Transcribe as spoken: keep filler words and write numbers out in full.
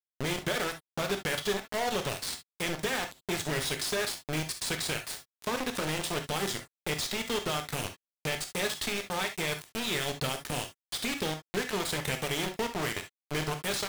made better by the best in all of us. And that is where success meets success. Find a financial advisor at Stifel dot com. That's S T I F E L dot com. Stifel, Nicholas and Company Incorporated. Member S